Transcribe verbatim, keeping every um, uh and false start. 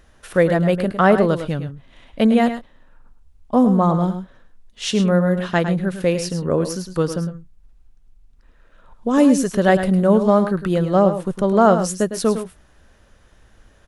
afraid I make an idol of him. And yet, oh, Mamma, she murmured, hiding her face in Rose's bosom, why is it that I can no longer be in love with the loves that so